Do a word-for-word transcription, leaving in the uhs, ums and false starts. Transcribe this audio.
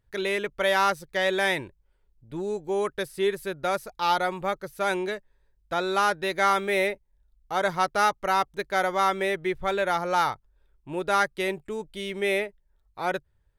लेल प्रयास कयलनि, दू गोट शीर्ष दस आरम्भक सङ्ग तल्लादेगामे अर्हता प्राप्त करबामे विफल रहलाह, मुदा केण्टुकीमे अड़तीस।